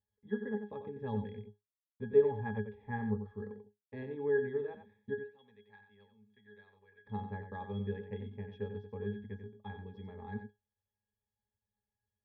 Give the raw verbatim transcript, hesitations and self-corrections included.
You're going to fucking tell me that they don't have a camera crew anywhere near that? You're going to tell me that Kathy Hilton figured out a way to contact Bravo and be like, hey, you can't show this footage because it, I'm losing my mind?